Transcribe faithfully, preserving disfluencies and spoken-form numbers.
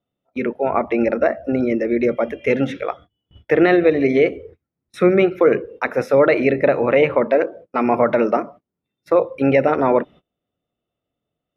இருக்கும் அப்படிங்கிறத நீங்கள் இந்த வீடியோ பார்த்து தெரிஞ்சுக்கலாம். திருநெல்வேலியிலேயே ஸ்விம்மிங் பூல் அக்சஸோடு இருக்கிற ஒரே ஹோட்டல் நம்ம ஹோட்டல் தான். ஸோ இங்கே தான் நான் ஒர்க்